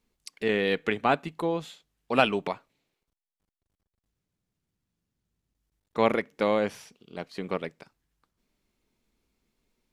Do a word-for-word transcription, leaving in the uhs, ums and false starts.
Eh, prismáticos o la lupa. Correcto, es la opción correcta.